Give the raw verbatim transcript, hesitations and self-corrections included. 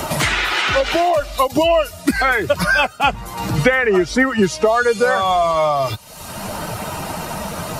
Abort! Abort! Hey, Danny, you see what you started there? Uh...